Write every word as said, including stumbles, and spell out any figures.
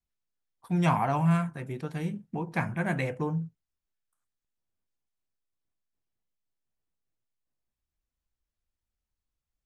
Không nhỏ đâu ha, tại vì tôi thấy bối cảnh rất là đẹp luôn.